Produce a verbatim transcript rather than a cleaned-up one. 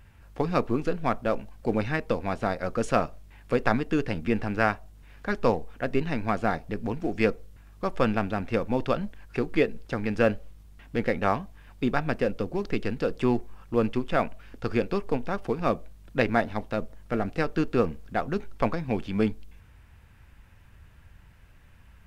phối hợp hướng dẫn hoạt động của mười hai tổ hòa giải ở cơ sở với tám mươi tư thành viên tham gia. Các tổ đã tiến hành hòa giải được bốn vụ việc, góp phần làm giảm thiểu mâu thuẫn, khiếu kiện trong nhân dân. Bên cạnh đó, Ủy ban Mặt trận Tổ quốc thị trấn Chợ Chu luôn chú trọng thực hiện tốt công tác phối hợp, đẩy mạnh học tập và làm theo tư tưởng, đạo đức, phong cách Hồ Chí Minh.